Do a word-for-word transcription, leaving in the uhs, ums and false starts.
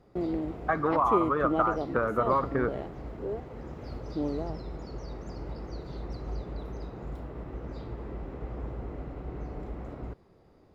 قاعد جوه عربيه بتاعت جرار كده. والله